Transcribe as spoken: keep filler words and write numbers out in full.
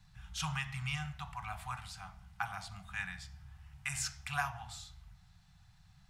sometimiento por la fuerza a las mujeres, esclavos